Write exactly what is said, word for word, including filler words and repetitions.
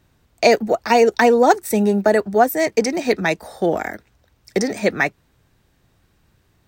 it, I, I loved singing, but it wasn't, it didn't hit my core. It didn't hit my